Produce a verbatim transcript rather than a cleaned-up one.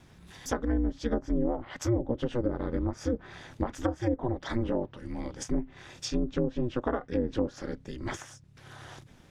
昨年のしちがつには初のご著書であられます松田聖子の誕生というものですね、新潮新書から、えー、上梓されています。